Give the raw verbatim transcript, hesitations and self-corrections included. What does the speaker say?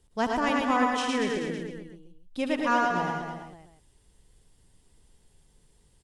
Let thine heart cheer thee. Give it outlet.